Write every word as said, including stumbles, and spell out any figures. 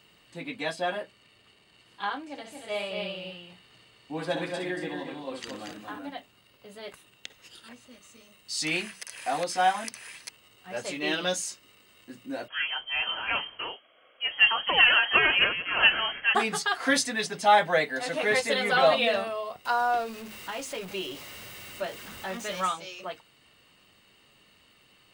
take a guess at it? I'm gonna say... What was that, Mick Tigger? Get a little bit closer to mine. I'm gonna... Is it... I say C. C? Ellis Island? I That's unanimous? No. Means Kristen is the tiebreaker, so okay, Kristen, Kristen you go. You. Um, I say B, but I've I been wrong. C. Like